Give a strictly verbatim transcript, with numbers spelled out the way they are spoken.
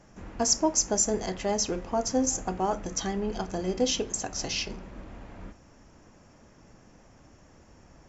a spokesperson addressed reporters about the timing of the leadership succession